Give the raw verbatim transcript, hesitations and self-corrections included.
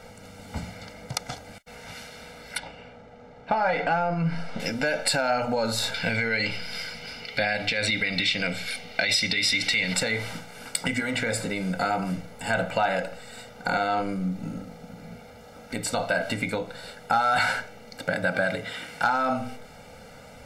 Hi, um, that uh, was a very bad jazzy rendition of A C D C's T N T. If you're interested in um, how to play it, um, it's not that difficult. Uh, it's bad that badly. Um,